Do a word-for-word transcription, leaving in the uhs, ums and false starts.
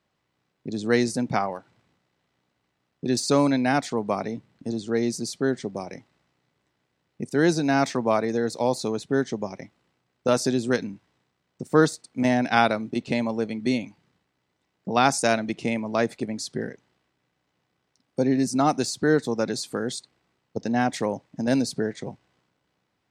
It is raised in power. It is sown a natural body. It is raised a spiritual body. If there is a natural body, there is also a spiritual body. Thus it is written, the first man, Adam, became a living being. The last Adam became a life-giving spirit. But it is not the spiritual that is first, but the natural, and then the spiritual.